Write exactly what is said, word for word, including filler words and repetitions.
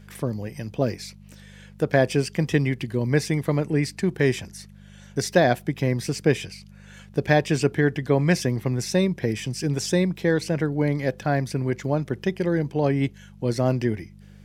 firmly in place. The patches continued to go missing from at least two patients. The staff became suspicious. The patches appeared to go missing from the same patients in the same care center wing at times in which one particular employee was on duty.